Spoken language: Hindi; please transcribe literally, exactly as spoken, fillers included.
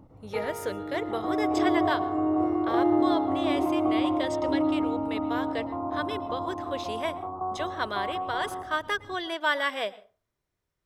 यह सुनकर बहुत अच्छा लगा। आपको अपने ऐसे नए कस्टमर के रूप में पाकर हमें बहुत खुशी है, जो हमारे पास खाता खोलने वाला है।